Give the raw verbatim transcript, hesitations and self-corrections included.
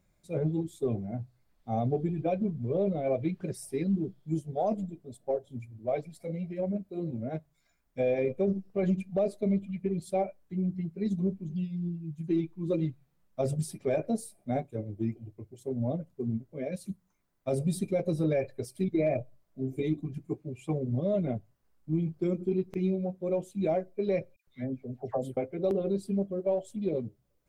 essa revolução, né? A mobilidade urbana, ela vem crescendo e os modos de transportes individuais, eles também vêm aumentando, né? É, então, para a gente basicamente diferenciar, tem, tem três grupos de, de veículos ali. As bicicletas, né, que é um veículo de propulsão humana, que todo mundo conhece. As bicicletas elétricas, que ele é um veículo de propulsão humana, no entanto, ele tem um motor auxiliar elétrico, né? Então, conforme vai pedalando, esse motor vai auxiliando.